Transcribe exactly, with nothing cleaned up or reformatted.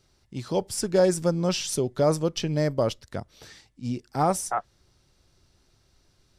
И хоп, сега изведнъж се оказва, че не е баш така. И аз...